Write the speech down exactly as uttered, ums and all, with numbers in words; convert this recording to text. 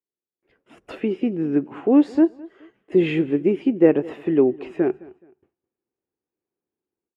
Teṭṭef-it-id deg ufus, tejbed-it-id ɣer teflukt.